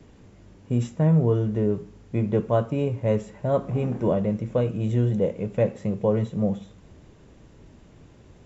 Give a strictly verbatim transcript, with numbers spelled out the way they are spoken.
his time will the with the party has helped him to identify issues that affect Singaporeans most